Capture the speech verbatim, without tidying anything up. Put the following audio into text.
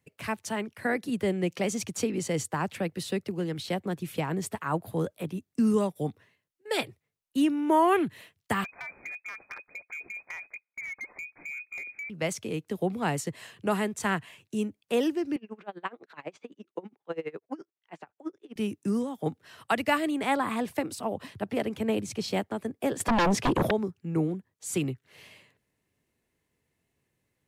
kaptajn Kirk i den klassiske tv-serie Star Trek besøgte William Shatner de fjerneste afkrog af de ydre rum. Men i morgen, der vaskeægte rumrejse, når han tager en elleve minutter lang rejse i um, øh, ud, altså ud i det ydre rum. Og det gør han i en alder af halvfems år. Der bliver den kanadiske Shatner den ældste menneske i rummet nogensinde.